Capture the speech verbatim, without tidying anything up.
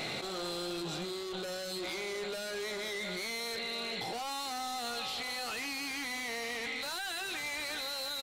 أنزل إليهم خاشعين لله